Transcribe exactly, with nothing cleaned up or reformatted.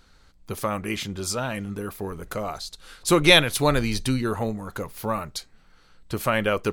the foundation design and therefore the cost. So again, it's one of these do your homework up front to find out the